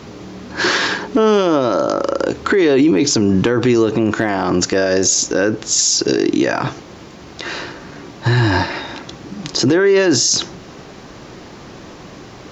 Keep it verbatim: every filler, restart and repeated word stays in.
Uh, Creo, you make some derpy looking crowns, guys. That's, uh, yeah. So there he is.